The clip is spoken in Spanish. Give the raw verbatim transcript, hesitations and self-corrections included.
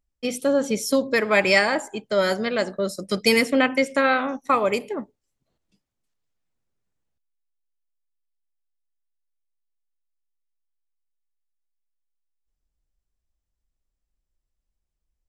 artistas así súper variadas y todas me las gozo. ¿Tú tienes un artista favorito?